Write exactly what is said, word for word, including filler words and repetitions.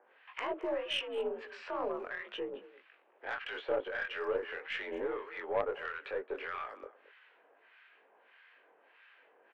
Adjuration means solemn urging. After such adjuration, she knew he wanted her to take the job.